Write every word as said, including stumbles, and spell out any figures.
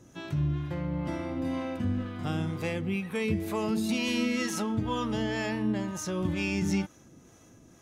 I'm very grateful she is a woman and so easy